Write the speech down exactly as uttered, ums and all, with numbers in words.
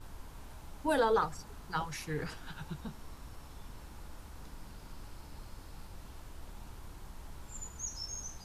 为了老师，老师，